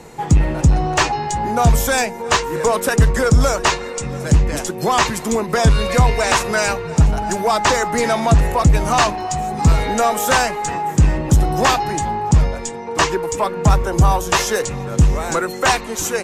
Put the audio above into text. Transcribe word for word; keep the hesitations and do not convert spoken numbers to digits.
You know what I'm saying? You bro, take a good look. Mister Grumpy's doing better than your ass now. You out there being a motherfucking hoe. You know what I'm saying? Mister Grumpy, don't give a fuck about them hoes and shit. Matter of fact and shit.